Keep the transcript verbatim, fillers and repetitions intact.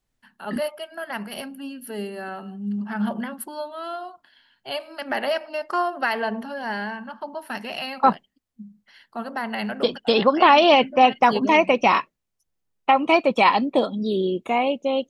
Ở cái cái nó làm cái em vê về um, Hoàng hậu Nam Phương á. Em em bài đấy em nghe có vài lần thôi à, nó không có phải cái em của Không, em. Còn cái bài này nó đúng chị là chị cũng cái em thấy, của ta, ta chị cũng thấy tôi chả, tao cũng thấy tôi chả ấn tượng gì cái cái